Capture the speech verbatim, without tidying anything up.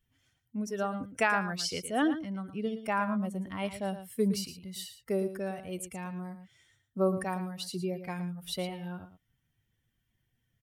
moeten dan kamers zitten. En dan iedere kamer met een eigen functie. Dus keuken, eetkamer, woonkamer, studeerkamer of serre.